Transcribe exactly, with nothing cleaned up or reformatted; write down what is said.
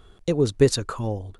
It was bitter cold.